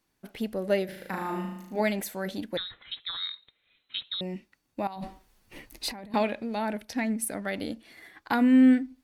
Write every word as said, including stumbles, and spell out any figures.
people leave um, warnings for heat wave. Well, shout out a lot of times already. Um,